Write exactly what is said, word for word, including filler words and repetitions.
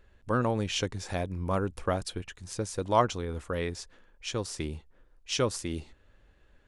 Byrne only shook his head and muttered threats which consisted largely of the phrase, "She'll see, she'll see."